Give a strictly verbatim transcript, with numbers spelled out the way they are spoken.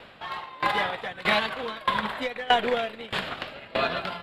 Dia macam negara aku mesti adalah dua hari ni.